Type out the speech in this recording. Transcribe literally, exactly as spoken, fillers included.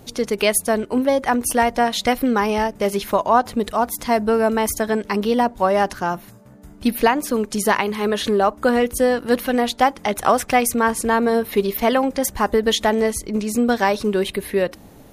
berichtete gestern Umweltamtsleiter Steffen Meyer, der sich vor Ort mit Ortsteilbürgermeisterin Angela Breuer traf. Die Pflanzung dieser einheimischen Laubgehölze wird von der Stadt als Ausgleichsmaßnahme für die Fällung des Pappelbestandes in diesen Bereichen durchgeführt.